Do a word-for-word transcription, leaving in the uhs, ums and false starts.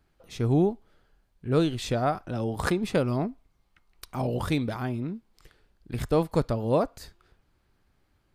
שהוא לא הרשה לאורחים שלו, האורחים בעין, לכתוב כותרות